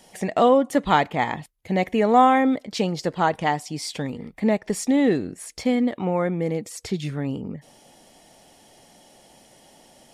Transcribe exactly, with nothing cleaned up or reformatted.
It's an ode to podcasts. Connect the alarm, change the podcast you stream. Connect the snooze, ten more minutes to dream.